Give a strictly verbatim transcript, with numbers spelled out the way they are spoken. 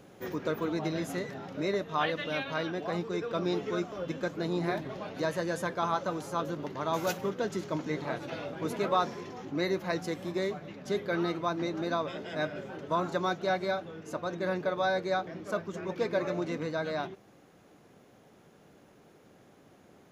उत्तर पूर्वी दिल्ली से। मेरे फाइल में कहीं कोई कमी कोई दिक्कत नहीं है, जैसा जैसा कहा था उस हिसाब से भरा हुआ टोटल चीज़ कंप्लीट है। उसके बाद मेरी फाइल चेक की गई, चेक करने के बाद मे, मेरा बॉन्ड जमा किया गया, शपथ ग्रहण करवाया गया, सब कुछ ओके करके मुझे भेजा गया।